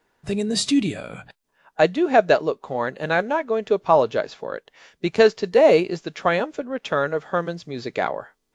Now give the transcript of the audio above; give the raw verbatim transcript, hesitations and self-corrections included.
thing in the studio. I do have that look, Corn, and I'm not going to apologize for it, because today is the triumphant return of Herman's Music Hour.